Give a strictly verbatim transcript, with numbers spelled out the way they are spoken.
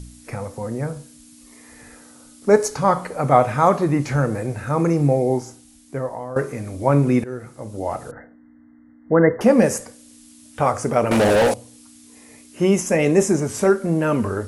California. Let's talk about how to determine how many moles there are in one liter of water. When a chemist talks about a mole, he's saying this is a certain number